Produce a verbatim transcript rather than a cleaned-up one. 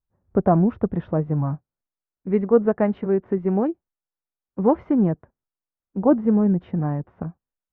Потому что пришла зима. Ведь год заканчивается зимой? Вовсе нет. Год зимой начинается.